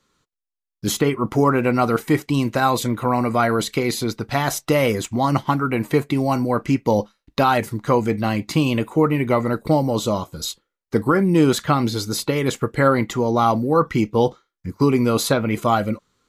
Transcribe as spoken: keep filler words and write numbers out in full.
The state reported another fifteen thousand coronavirus cases the past day as one hundred fifty-one more people died from COVID nineteen, according to Governor Cuomo's office. The grim news comes as the state is preparing to allow more people, including those seventy-five and